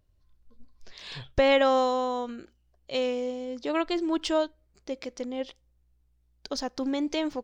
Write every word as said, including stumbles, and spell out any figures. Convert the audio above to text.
Pero eh, yo creo que es mucho de que tener, o sea, tu mente enfocada